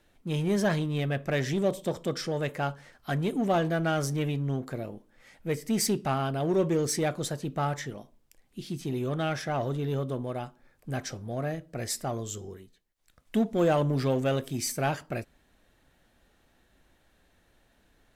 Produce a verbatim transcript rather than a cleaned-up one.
Nech nezahynieme pre život tohto človeka a neuvaľ na nás nevinnú krv. Veď ty si Pán a urobil si, ako sa ti páčilo. I chytili Jonáša a hodili ho do mora, na čo more prestalo zúriť. Tu pojal mužov veľký strach pred